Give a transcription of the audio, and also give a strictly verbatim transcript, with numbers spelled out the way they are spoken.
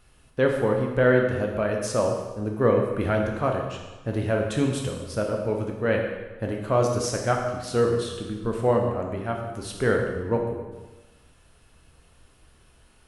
Therefore he buried the head by itself in the grove behind the cottage, and he had a tombstone set up over the grave, and he caused a sagaki service to be performed on behalf of the spirit in the roku.